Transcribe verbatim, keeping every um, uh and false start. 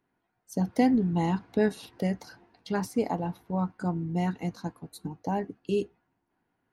Certaines mers peuvent être classées à la fois comme mer intracontinentale et